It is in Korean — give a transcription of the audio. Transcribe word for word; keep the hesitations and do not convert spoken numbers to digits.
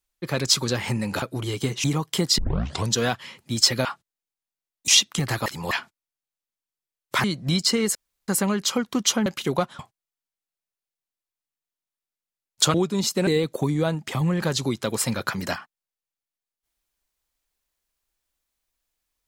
가르치고자 했는가? 우리에게 이렇게 던져야 니체가 쉽게 다가오지 못하. 니체의 사상을 철두철미할 필요가 전 모든 시대는 고유한 병을 가지고 있다고 생각합니다.